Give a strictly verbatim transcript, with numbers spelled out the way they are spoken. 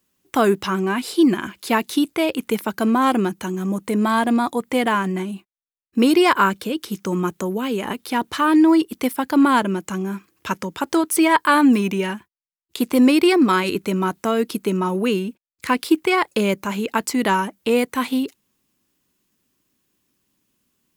Taupanga hina kia kite i te whakamāramatanga mo te mārama o te rānei. Miria ake ki tō matawaia kia pānui i te whakamāramatanga, patopatotia a miria. Ki te miria mai i te mātou ki te maui, ka kitea ētahi atu rā ētahi